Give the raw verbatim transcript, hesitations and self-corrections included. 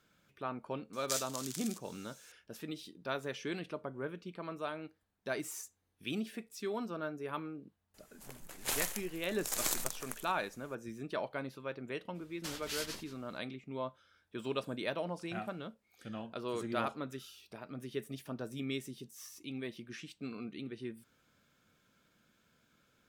planen konnten, weil wir da noch nicht hinkommen. Ne? Das finde ich da sehr schön. Und ich glaube, bei Gravity kann man sagen, da ist wenig Fiktion, sondern sie haben sehr viel Reelles, was, was schon klar ist. Ne? Weil sie sind ja auch gar nicht so weit im Weltraum gewesen über Gravity, sondern eigentlich nur ja, so, dass man die Erde auch noch sehen ja, kann. Ne? Genau. Also, also da hat man sich, da hat man sich jetzt nicht fantasiemäßig jetzt irgendwelche Geschichten und irgendwelche